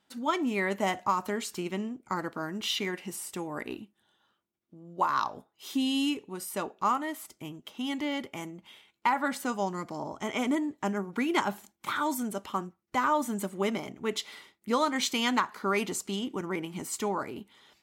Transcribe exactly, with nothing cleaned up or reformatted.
One year that author Stephen Arterburn shared his story. Wow. He was so honest and candid and ever so vulnerable, and, and in an arena of thousands upon thousands of women, which you'll understand that courageous feat when reading his story.